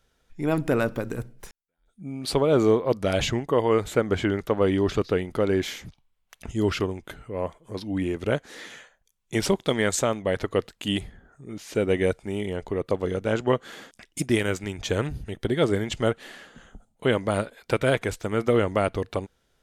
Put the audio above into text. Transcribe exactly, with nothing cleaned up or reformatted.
Még nem telepedett. Szóval ez az adásunk, ahol szembesülünk tavalyi jóslatainkkal, és jósolunk a, az új évre. Én szoktam ilyen soundbite-okat kiszedegetni ilyenkor a tavalyi adásból. Idén ez nincsen, mégpedig azért nincs, mert olyan bá... tehát elkezdtem ezt, de olyan bátortan